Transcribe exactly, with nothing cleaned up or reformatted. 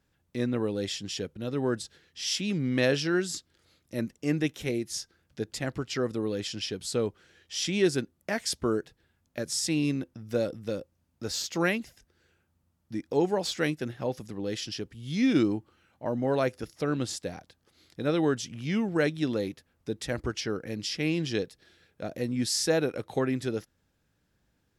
in the relationship. In other words, she measures and indicates the temperature of the relationship. So she is an expert at seeing the the the strength, the overall strength and health of the relationship. You are more like the thermostat. In other words, you regulate the temperature and change it, uh, and you set it according to the